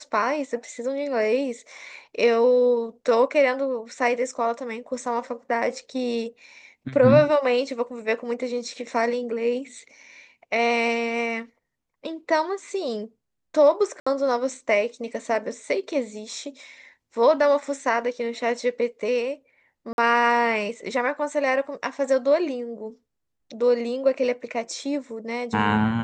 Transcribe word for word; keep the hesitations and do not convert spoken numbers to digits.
pais precisam de inglês. Eu tô querendo sair da escola também, cursar uma faculdade que Uhum. provavelmente eu vou conviver com muita gente que fala inglês. É, Então, assim, tô buscando novas técnicas, sabe? Eu sei que existe. Vou dar uma fuçada aqui no chat G P T, mas já me aconselharam com- a fazer o Duolingo. Duolingo, aquele aplicativo, né, de, Ah,